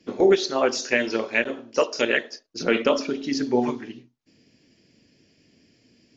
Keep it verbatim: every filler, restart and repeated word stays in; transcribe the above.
een hoge snelheidstrein zou rijden op dat traject, zou ik dat verkiezen boven vliegen.